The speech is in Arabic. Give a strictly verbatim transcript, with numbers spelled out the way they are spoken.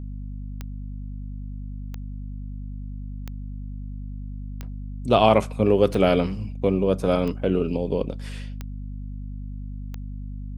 لا اعرف كل لغات العالم، كل لغات العالم، حلو الموضوع ده.